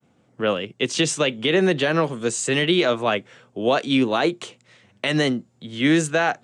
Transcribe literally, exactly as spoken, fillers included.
really. It's just like get in the general vicinity of like what you like and then use that